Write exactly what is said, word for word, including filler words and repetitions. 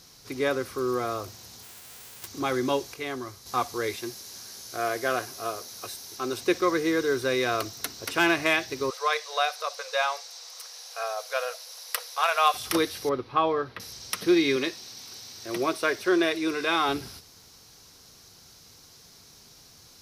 together for uh, my remote camera operation. Uh, I got a, a, a on the stick over here. There's a, um, a China hat that goes right and left, up and down. Uh, I've got a on and off switch for the power to the unit, and once I turn that unit on,